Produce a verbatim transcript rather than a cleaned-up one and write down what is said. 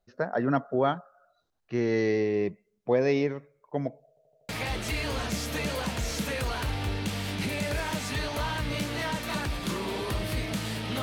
Hay una púa que puede ir como...